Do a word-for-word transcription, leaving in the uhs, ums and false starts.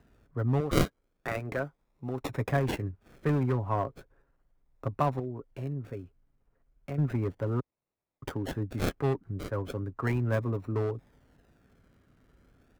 Remorse, anger, mortification fill your heart. Above all, envy. Envy of the mortals who disport themselves on the green level of Lord.